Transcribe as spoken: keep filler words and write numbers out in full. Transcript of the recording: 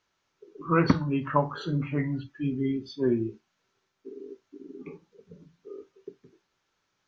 Presently Cox and Kings Pvt.